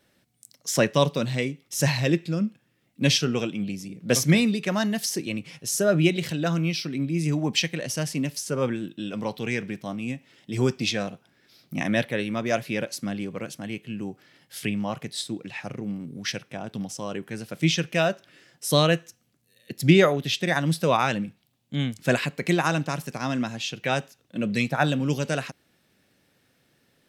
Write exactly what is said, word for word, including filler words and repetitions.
سيطرتهم هي سهلت لهم نشر اللغة الإنجليزية. بس مينلي كمان نفس يعني السبب يلي خلاهم ينشروا الإنجليزي هو بشكل أساسي نفس سبب الإمبراطورية البريطانية اللي هو التجارة. يعني أمريكا اللي ما بيعرف هي رأسمالية، وبالرأسمالية كله فري ماركت، السوق الحر وشركات ومصاري وكذا. ففي شركات صارت تبيع وتشتري على مستوى عالمي. م. فلحتى كل العالم تعرف تتعامل مع هالشركات إنه بدهم يتعلموا لغتها لحتى